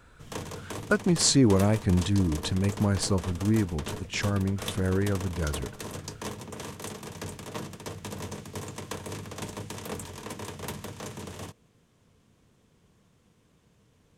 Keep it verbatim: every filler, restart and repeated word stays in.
Let me see what I can do to make myself agreeable to the charming fairy of the desert.